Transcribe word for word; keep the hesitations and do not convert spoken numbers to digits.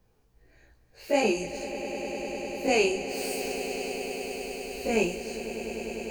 Faith, faith, faith.